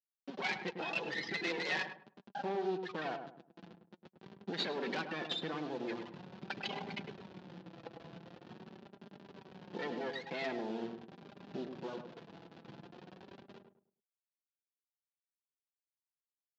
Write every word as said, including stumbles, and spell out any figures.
Holy crap. Wish I would have got that shit on video. There's this camera. He's floating.